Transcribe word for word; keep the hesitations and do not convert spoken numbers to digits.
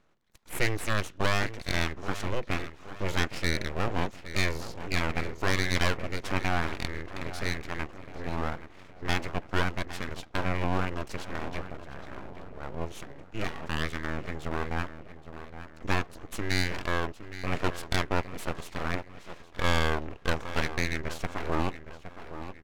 Sing First Black and Rushalopi, who's actually a werewolf, is, you know, writing it out with each other and, and saying kind of new uh, magical graphics and it's other lore and not just magic. Werewolves, yeah, fires and other things around that. That, to me, uh, when it puts ample for the story, um, of like being in this different world.